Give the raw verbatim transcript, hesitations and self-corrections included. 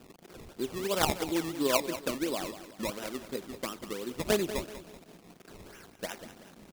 This is what happens when you grow up in Sunday life, never having to take responsibility for anything. That,